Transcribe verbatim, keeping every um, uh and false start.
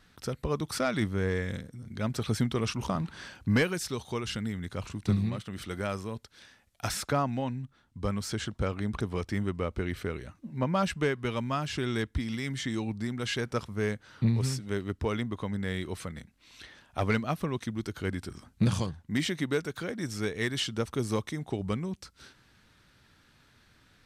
קצת פרדוקסלי, וגם צריך לשים אותו על השולחן, מרץ לאורך כל השנים, ניקח שוב את הדוגמה של המפלגה הזאת, עסקה המון בנושא של פערים חברתיים ובפריפריה. ממש ברמה של פעילים שיורדים לשטח ו- mm-hmm. ו- ופועלים בכל מיני אופנים. אבל הם אף פעם לא קיבלו את הקרדיט הזה. נכון. מי שקיבל את הקרדיט זה אלה שדווקא זועקים קורבנות,